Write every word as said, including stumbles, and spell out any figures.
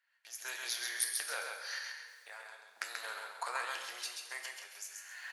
Biz de yüz ve yüz iki de yani bilmiyorum o kadar ilgimi çekmiyor ki biz.